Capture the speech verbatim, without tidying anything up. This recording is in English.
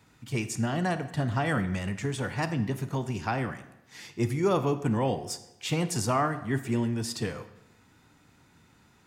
Kate's nine out of ten hiring managers are having difficulty hiring. If you have open roles, chances are you're feeling this too.